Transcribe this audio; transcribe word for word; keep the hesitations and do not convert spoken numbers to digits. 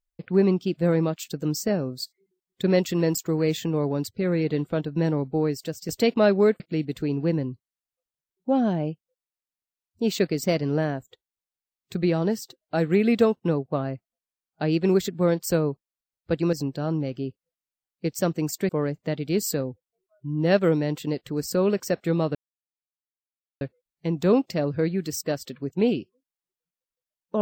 Women keep very much to themselves. To mention menstruation or one's period in front of men or boys just is, take my word, between women. Why? He shook his head and laughed. To be honest, I really don't know why. I even wish it weren't so. But you mustn't on, Meggie. It's something strict for it that it is so. Never mention it to a soul except your mother. And don't tell her you discussed it with me.